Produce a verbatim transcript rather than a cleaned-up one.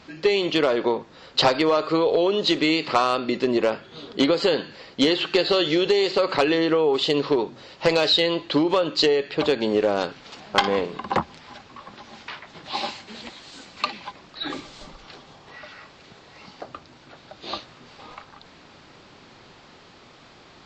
때인 줄 알고 자기와 그 온 집이 다 믿으니라. 이것은 예수께서 유대에서 갈릴리로 오신 후 행하신 두 번째 표적이니라. 아멘.